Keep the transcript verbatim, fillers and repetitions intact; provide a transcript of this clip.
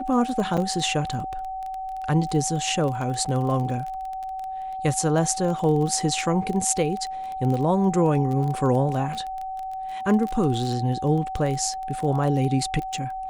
Part of the house is shut up, and it is a show house no longer. Yet Sylvester holds his shrunken state in the long drawing-room for all that, and reposes in his old place before my lady's picture,